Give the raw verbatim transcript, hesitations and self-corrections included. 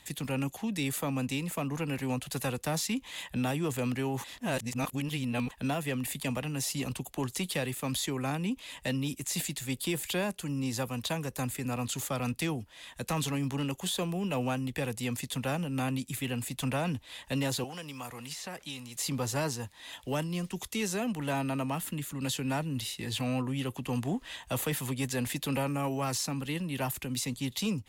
fitondrana koa dia efa mandeha ny fanolorana ireo antotan-taratasy na io avy amin'ireo na na avy amin'ny fikambanana sy antoko politika rehefa miseho lany ny tsy fitovekevitra toy ny zavantranga tany fianaran-tsoa farany teo. Tanjona imbonana kosa moa na ho an'ny mpiaradia amin'ny fitondrana na ny ivelan'ny fitondrana ny azahoana ny maro anisa eny Tsimbazaza. Ho an'ny antoko teza mbola nanamafy ny filoha nasionaly ny Jean-Louis Rakotombo fa efa voagejany fitondrana ho azy samy reny ny rafitra misy ankehitriny